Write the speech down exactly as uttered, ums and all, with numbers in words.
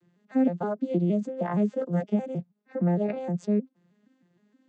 Out of all beauty is the eyes that look at it, her mother answered.